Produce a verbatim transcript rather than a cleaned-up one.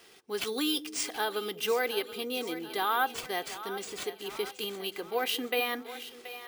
was leaked of a majority opinion in Dobbs, that's the Mississippi fifteen-week abortion ban,